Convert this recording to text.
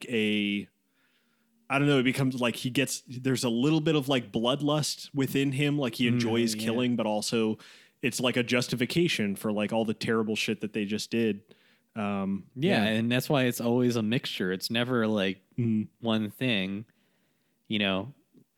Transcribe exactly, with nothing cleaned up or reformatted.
a, I don't know, it becomes like he gets, there's a little bit of like bloodlust within him. Like he enjoys mm, yeah. killing, but also it's like a justification for like all the terrible shit that they just did. Um, yeah, yeah. And that's why it's always a mixture. It's never like mm. one thing, you know,